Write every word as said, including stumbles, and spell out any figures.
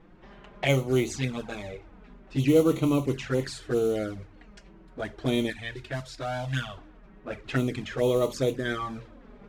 every single day. Did you ever come up with tricks for, uh, like, playing it handicap style? No. Like, turn the controller upside down,